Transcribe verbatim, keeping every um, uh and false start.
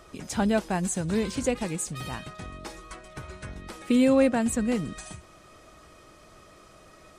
저녁 방송을 시작하겠습니다. 브이오에이 방송은